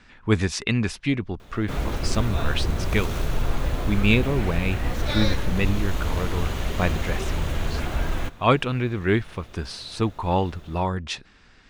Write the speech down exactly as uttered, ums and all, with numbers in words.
With its indisputable proof of some person's guilt, we made our way through the familiar corridor by the dressing rooms, out under the roof of the so-called large